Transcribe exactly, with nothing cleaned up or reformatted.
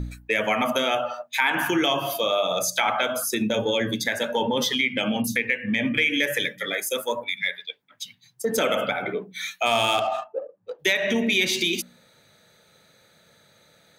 They are one of the handful of uh, startups in the world which has a commercially demonstrated membrane-less electrolyzer for green hydrogen production. So it's out of Bangalore. Uh, there are two PhDs.